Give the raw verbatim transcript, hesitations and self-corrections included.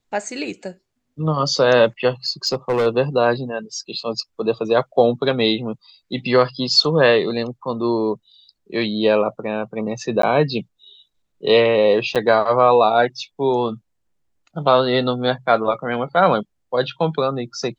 Facilita. Nossa, é pior que isso que você falou é verdade, né? Dessa questão de você poder fazer a compra mesmo. E pior que isso é, eu lembro quando eu ia lá pra, pra minha cidade, é, eu chegava lá, tipo, eu tava ali no mercado lá com a minha mãe, falava, ah, mãe, pode ir comprando aí que você